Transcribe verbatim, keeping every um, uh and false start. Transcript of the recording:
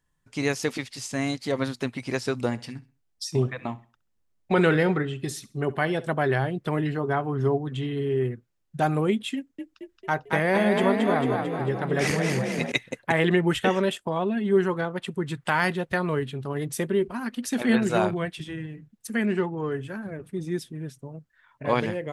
Queria ser o fifty Cent e ao mesmo tempo que queria ser o Dante, né? Por que Sim. não? Mano, eu lembro de que esse- meu pai ia trabalhar, então ele jogava o jogo de da noite até de madrugada. Tipo, ele ia trabalhar de manhã. Aí ele me buscava na escola e eu jogava, tipo, de tarde até a noite. Então a gente sempre, ah, o que que você fez no jogo Revezava. antes de. O que você fez no jogo hoje? Ah, eu fiz isso, fiz isso. Então, era bem Olha, legal.